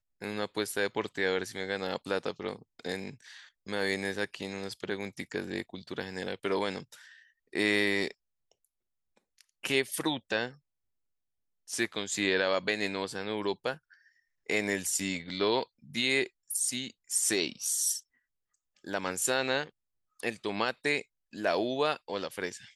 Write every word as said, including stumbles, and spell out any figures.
en una apuesta deportiva a ver si me ganaba plata, pero en, me vienes aquí en unas preguntitas de cultura general. Pero bueno, eh, ¿qué fruta se consideraba venenosa en Europa en el siglo dieciséis? ¿La manzana, el tomate, la uva o la fresa?